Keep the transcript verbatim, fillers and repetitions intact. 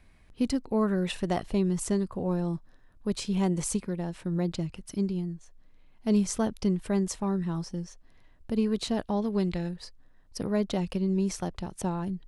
He took orders for that famous Seneca oil, which he had the secret of from Red Jacket's Indians, and he slept in friends' farmhouses, but he would shut all the windows, so Red Jacket and me slept outside.